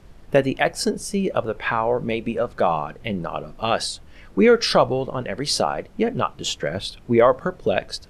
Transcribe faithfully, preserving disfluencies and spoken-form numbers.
that the excellency of the power may be of God and not of us. We are troubled on every side, yet not distressed. We are perplexed,